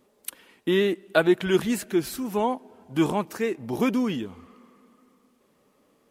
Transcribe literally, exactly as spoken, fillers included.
et avec le risque souvent de rentrer bredouille.